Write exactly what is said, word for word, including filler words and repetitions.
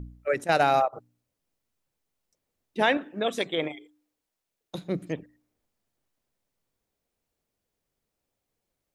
Aprovechar a... Chan, no sé quién es.